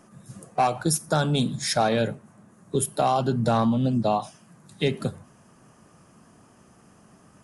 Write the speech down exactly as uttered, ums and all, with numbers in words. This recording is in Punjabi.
ਪਾਕਿਸਤਾਨੀ ਸ਼ਾਇਰ ਉਸਤਾਦ ਦਾਮਨ ਦਾ ਇੱਕ